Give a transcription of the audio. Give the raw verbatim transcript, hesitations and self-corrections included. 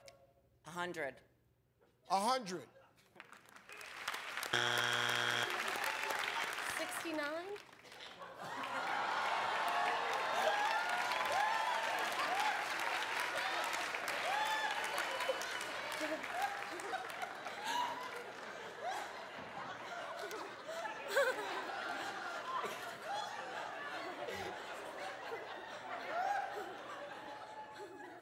A hundred. A hundred. Sixty-nine?